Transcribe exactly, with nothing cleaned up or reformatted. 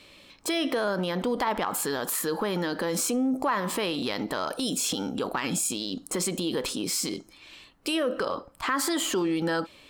这个年度代表词的词汇呢，跟新冠肺炎的疫情有关系，这是第一个提示。第二个，它是属于呢